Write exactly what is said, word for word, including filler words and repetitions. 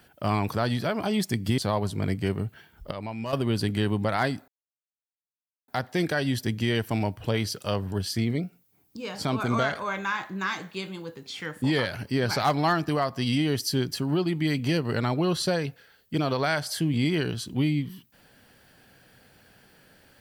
Um, cause I used, I, I used to give, so I always been a giver. Uh, my mother is a giver, but I, I think I used to give from a place of receiving. Yeah, something or, or, back, or not not giving with a cheerful. Yeah, heart. yeah. Right. So I've learned throughout the years to to really be a giver, and I will say, you know, the last two years we've